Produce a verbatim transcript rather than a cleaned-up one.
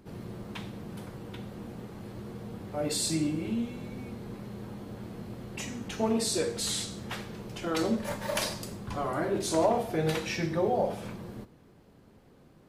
I see two twenty-six. Turn them. All right, it's off, and it should go off.